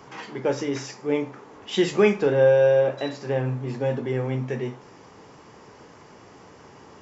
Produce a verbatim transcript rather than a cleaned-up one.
because he's going she's going to the Amsterdam. It's going to be a winter day.